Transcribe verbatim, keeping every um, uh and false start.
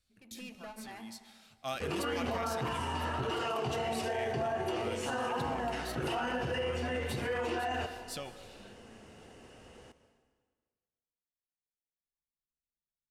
two-part series. Uh, in this podcast, I'm going to so